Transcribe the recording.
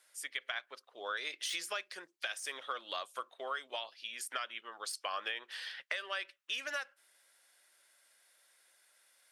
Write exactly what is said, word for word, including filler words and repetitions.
to get back with Corey. She's like confessing her love for Corey while he's not even responding. And like, even at